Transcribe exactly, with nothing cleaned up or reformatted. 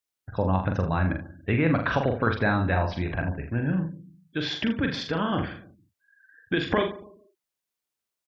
tackle an offensive lineman. They gave him a couple first down, Dallas via penalty. I know. Just stupid stuff. This pro...